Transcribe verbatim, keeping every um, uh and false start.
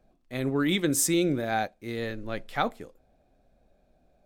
And we're even seeing that in like calculus.